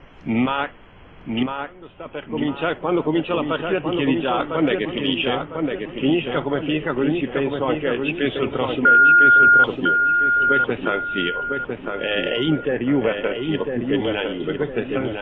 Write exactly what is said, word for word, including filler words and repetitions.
Ma, ma quando sta per cominciare, quando comincia la partita ti chiedi già quando è che finisce? Quando è che finisca come finisca, così ci penso anche, ci penso il prossimo, ci penso il prossimo. Questo è San Siro, questo è San Siro. È Inter Juve, questo è San Siro.